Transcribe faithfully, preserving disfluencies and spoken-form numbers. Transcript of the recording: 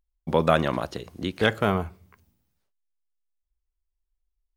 bol Daniel Matej. Dík. Ďakujeme.